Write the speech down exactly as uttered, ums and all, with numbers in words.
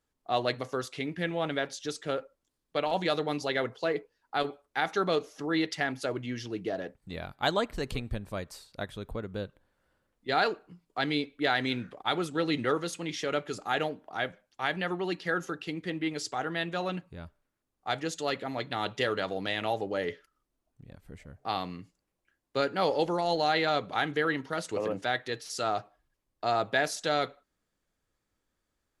uh, like the first Kingpin one, and that's just co- but all the other ones, like I would play, I after about three attempts, I would usually get it. Yeah, I liked the Kingpin fights actually quite a bit. Yeah, I, I mean, yeah, I mean, I was really nervous when he showed up because I don't, I've, I've never really cared for Kingpin being a Spider-Man villain. Yeah, I've just like, I'm like, nah, Daredevil, man, all the way. Yeah, for sure. Um, but no, overall, I, uh, I'm very impressed with oh, it. In fact, it's uh, uh, best uh,